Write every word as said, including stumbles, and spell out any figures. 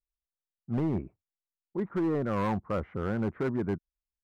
Me. We create our own pressure and attribute it